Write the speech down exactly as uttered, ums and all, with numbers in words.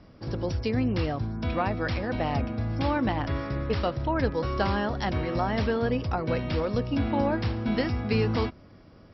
adjustable steering wheel, driver airbag, floor mats. If affordable style and reliability are what you're looking for, this vehicle